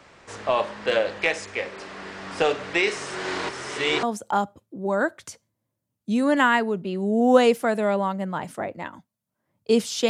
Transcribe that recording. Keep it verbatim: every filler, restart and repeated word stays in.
of the gasket. So this see up worked, you and I would be way further along in life right now. If Shane